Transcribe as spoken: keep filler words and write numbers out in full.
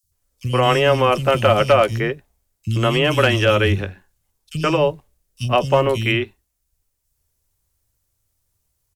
ਪੁਰਾਣੀਆਂ ਇਮਾਰਤਾਂ ਢਾਹ ਢਾਹ ਕੇ ਨਵੀਆਂ ਬਣਾਈ ਜਾ ਰਹੀ ਹੈ। ਚਲੋ ਆਪਾਂ ਨੂੰ ਕੀ,